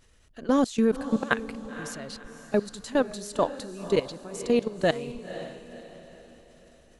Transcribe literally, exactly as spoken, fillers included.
At last you have come back, he said. I was determined to stop till you did, if I stayed all day.